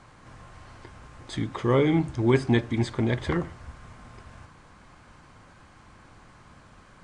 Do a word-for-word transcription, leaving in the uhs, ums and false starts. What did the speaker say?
to Chrome with NetBeans connector.